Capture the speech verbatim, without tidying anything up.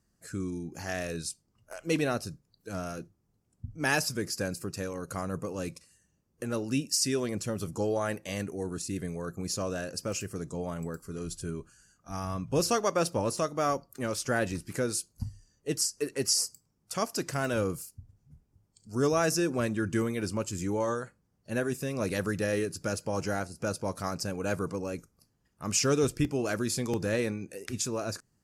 who has maybe not to uh, massive extents for Taylor O'Connor, but like an elite ceiling in terms of goal line and or receiving work. And we saw that especially for the goal line work for those two. Um, but let's talk about best ball. Let's talk about, you know, strategies, because it's, it, it's tough to kind of realize it when you're doing it as much as you are and everything. Like every day it's best ball draft, it's best ball content, whatever. But like, I'm sure there's people every single day and each of the last